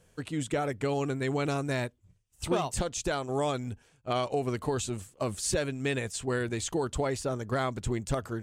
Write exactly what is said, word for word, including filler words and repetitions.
Syracuse got it going, and they went on that three well, touchdown run uh, over the course of, of seven minutes where they scored twice on the ground between Tucker